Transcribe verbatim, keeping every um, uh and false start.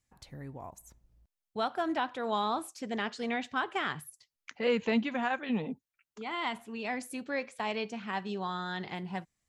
Terry Wahls. Welcome, Doctor Wahls, to the Naturally Nourished podcast. Hey, thank you for having me. Yes, we are super excited to have you on and have